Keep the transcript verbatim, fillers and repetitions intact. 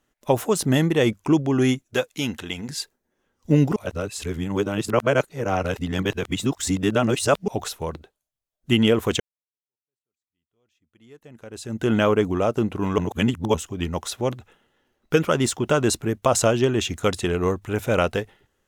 au fost membri ai clubului The Inklings, un grup care era din lembe de bisduxii de la noi sa Oxford. Din el făceau și prieteni care se întâlneau regulat într-un loc în Boscu din Oxford pentru a discuta despre pasajele și cărțile lor preferate